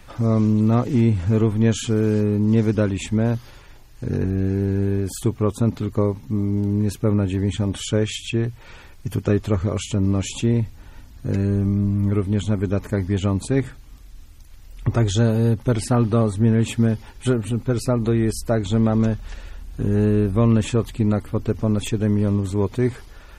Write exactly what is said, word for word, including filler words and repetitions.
No i również nie wydaliśmy sto procent, tylko niespełna dziewięćdziesiąt sześć procent i tutaj trochę oszczędności również na wydatkach bieżących. Także per saldo zmieniliśmy, że per saldo jest tak, że mamy wolne środki na kwotę ponad siedem milionów złotych.